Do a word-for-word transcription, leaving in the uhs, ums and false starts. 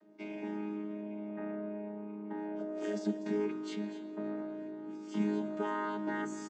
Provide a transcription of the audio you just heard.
There's a picture with you by my side.